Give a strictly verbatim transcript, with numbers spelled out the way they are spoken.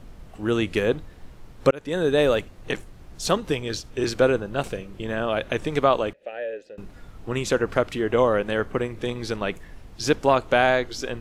really good. But at the end of the day, like, if something is, is better than nothing, you know, I, I think about like Fayez and when he started Prep to Your Door and they were putting things in like Ziploc bags and